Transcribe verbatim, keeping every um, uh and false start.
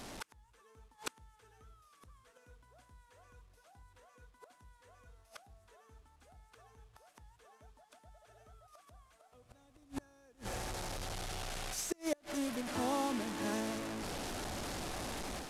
Se att du vill ha mig här.